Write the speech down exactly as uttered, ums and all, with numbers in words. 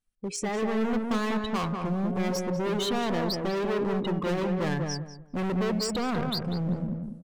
We sat around the fire talking as the blue shadows faded into gray dust and the big stars came in.